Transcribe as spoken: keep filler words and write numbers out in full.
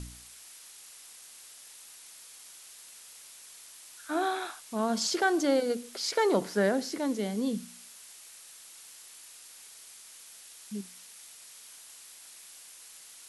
아, 시간제, 시간이 없어요? 시간 제한이? 네.